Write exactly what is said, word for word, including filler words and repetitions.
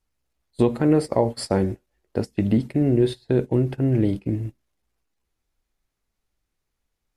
So kann es auch sein, dass die dicken Nüsse unten liegen.